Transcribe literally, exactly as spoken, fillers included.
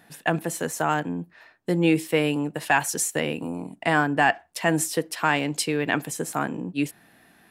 emphasis on the new thing, the fastest thing, and that tends to tie into an emphasis on youth.